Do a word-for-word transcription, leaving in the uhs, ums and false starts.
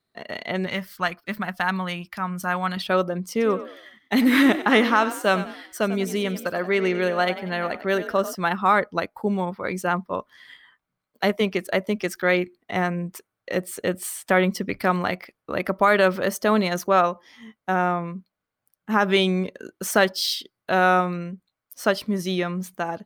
and if like if my family comes, I want to show them too. And I have some some museums that I really really like, and they're like really close to my heart, like Kumo, for example. I think it's I think it's great, and it's it's starting to become like like a part of Estonia as well. Um, having such um, such museums that